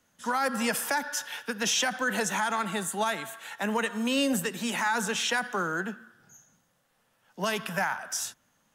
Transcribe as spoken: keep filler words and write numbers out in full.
Describe the effect that the shepherd has had on his life and what it means that he has a shepherd like that.